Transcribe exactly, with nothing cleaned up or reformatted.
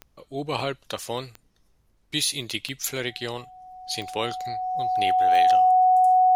Oberhalb davon bis in die Gipfelregion sind Wolken- und Nebelwälder.